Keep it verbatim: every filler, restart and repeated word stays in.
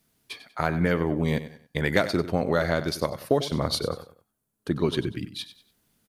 I never went, and it got to the point where I had to start forcing myself to go to the beach.